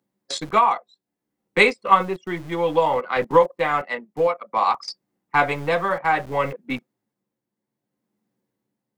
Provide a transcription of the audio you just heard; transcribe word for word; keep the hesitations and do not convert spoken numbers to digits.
cigars. Based on this review alone, I broke down and bought a box, having never had one before.